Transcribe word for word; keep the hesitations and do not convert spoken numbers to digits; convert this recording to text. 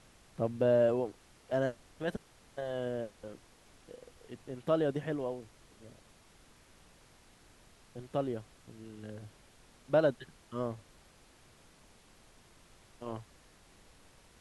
طب آه، و- انا سمعت آه، انطاليا دي حلوه قوي. انطاليا البلد. اه. اه.